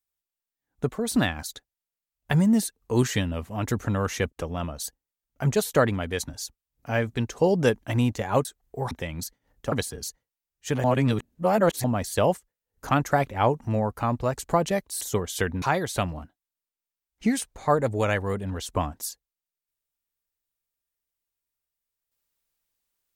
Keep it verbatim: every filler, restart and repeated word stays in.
The person asked, "I'm in this ocean of entrepreneurship dilemmas. I'm just starting my business. I've been told that I need to outsource things to services. Should I outsource myself, contract out more complex projects, or certain hire someone?" Here's part of what I wrote in response.